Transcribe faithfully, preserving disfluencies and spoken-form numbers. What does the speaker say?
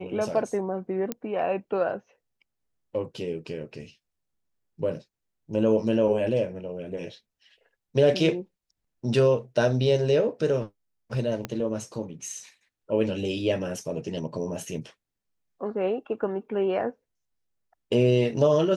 ¿Cómo lo La parte sabes? más divertida de todas. Ok, ok, ok. Bueno, me lo, me lo voy a leer, me lo voy a leer. Mira que Sí. yo también leo, pero generalmente leo más cómics. O bueno, leía más cuando teníamos como más tiempo. Ok, ¿qué cómic leías? Eh, no, los